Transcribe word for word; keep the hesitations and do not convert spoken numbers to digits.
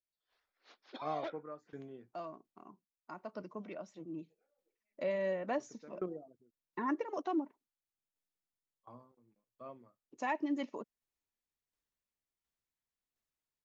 اه كوبري قصر النيل. اه اه اعتقد كوبري قصر النيل. آه بس ف... بتعملوا ايه على كده؟ عندنا مؤتمر اه مؤتمر. ساعات ننزل في